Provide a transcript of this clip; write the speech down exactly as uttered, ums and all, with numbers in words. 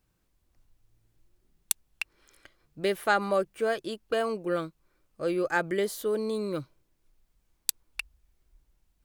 Befamocua ikpeng gulong oyo ableso ninyo.